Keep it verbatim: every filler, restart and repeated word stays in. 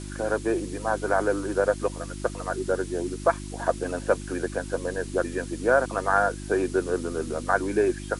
كهربائي بمعزل على الادارات الاخرى، نتفقنا مع الاداره الجهويه صح وحبينا نثبتوا اذا كان ثم ناس قاعدين في ديار، مع السيد مع الولايه في